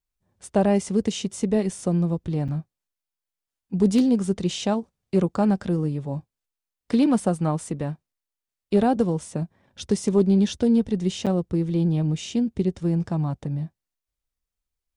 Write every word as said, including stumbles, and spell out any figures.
стараясь вытащить себя из сонного плена. Будильник затрещал, и рука накрыла его. Клим осознал себя и радовался, что сегодня ничто не предвещало появления мужчин перед военкоматами.